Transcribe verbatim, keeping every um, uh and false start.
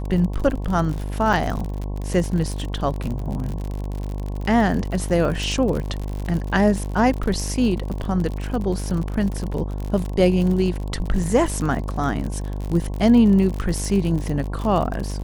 been put upon the file, says Mister Tulkinghorn. And as they are short, and as I proceed upon the troublesome principle of begging leave to possess my clients with any new proceedings in a cause,